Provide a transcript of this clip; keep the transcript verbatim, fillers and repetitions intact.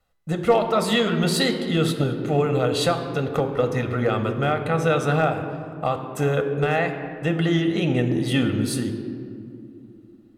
Det pratas julmusik just nu på den här chatten kopplad till programmet. Men jag kan säga så här att eh, nej, det blir ingen julmusik.